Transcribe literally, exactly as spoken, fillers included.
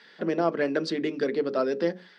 में ना आप रैंडम सीडिंग करके बता देते हैं